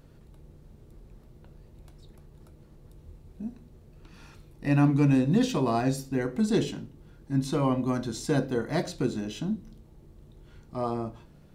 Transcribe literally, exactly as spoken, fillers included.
Okay. And I'm going to initialize their position. And so I'm going to set their X position. Uh,